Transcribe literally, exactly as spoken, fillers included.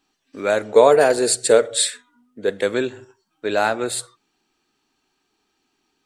Where God has his church, the devil will have his